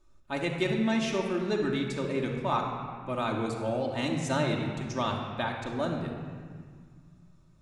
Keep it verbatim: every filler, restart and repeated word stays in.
I had given my chauffeur liberty till eight o'clock, but I was all anxiety to drive back to London.